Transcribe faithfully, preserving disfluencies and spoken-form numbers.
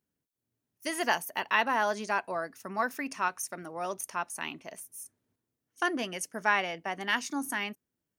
Visit us at i biology dot org for more free talks from the world's top scientists. Funding is provided by the National Science